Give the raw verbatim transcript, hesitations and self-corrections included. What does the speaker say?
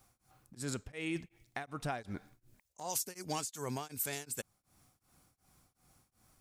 This is a paid advertisement. Allstate wants to remind fans that